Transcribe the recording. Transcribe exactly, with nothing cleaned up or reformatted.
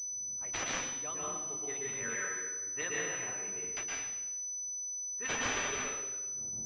I see young people getting married, them having babies. This is